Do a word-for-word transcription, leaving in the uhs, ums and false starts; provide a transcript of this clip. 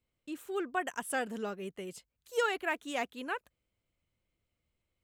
ई फूल बड्ड असर्ध लगैत अछि। कियो एकरा किएक कीनत?